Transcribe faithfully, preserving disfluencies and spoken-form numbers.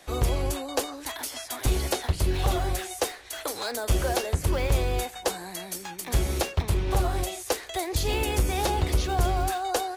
Ooh, I just want you to touch me. Boys, when a girl is with one, mm-mm. Boys, then she's in control.